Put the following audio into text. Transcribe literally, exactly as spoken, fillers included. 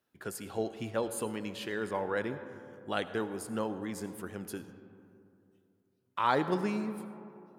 because he hold, he held so many shares already. Like, there was no reason for him to, I believe,